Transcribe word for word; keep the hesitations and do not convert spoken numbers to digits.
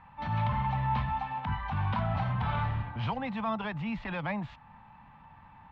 Journée du vendredi, c'est le vingt-six.